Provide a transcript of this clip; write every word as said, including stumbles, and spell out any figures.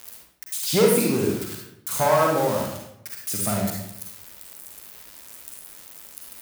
Jiffy Lube, car more to find